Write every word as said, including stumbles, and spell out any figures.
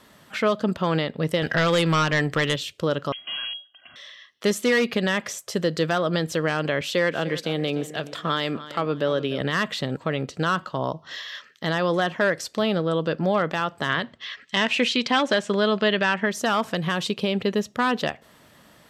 structural component within early modern British political. This theory connects to the developments around our shared understandings of time, probability, and action, according to Knockhall. And I will let her explain a little bit more about that after she tells us a little bit about herself and how she came to this project.